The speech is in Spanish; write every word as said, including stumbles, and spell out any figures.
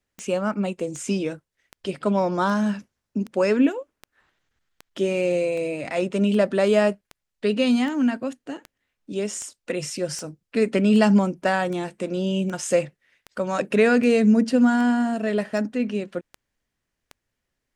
se llama Maitencillo, que es como más un pueblo, que ahí tenéis la playa pequeña, una costa, y es precioso. Que tenéis las montañas, tenéis, no sé, como creo que es mucho más relajante que por-